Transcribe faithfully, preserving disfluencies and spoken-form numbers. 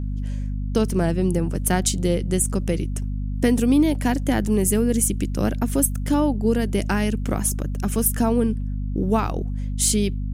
Tot mai avem de învățat și de descoperit. Pentru mine, cartea Dumnezeul risipitor a fost ca o gură de aer proaspăt. A fost ca un wow și